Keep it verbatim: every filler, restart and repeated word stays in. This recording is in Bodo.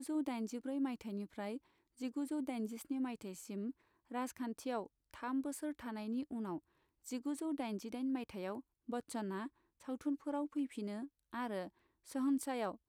जिगुजौ दाइनजिब्रै मायथाइनिफ्राय जिगुजौ दाइनजिस्नि मायथाइसिम राजखान्थियाव थाम बोसोर थानायनि उनाव जिगुजौ दाइनजिदाइन मायथाइयाव बच्चनआ सावथुनफोराव फैफिनो आरो शहंशाहयाव